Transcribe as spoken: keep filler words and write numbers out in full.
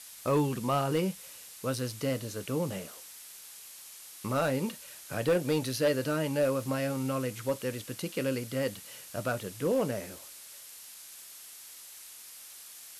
Old Marley was as dead as a doornail. Mind, I don't mean to say that I know of my own knowledge what there is particularly dead about a doornail.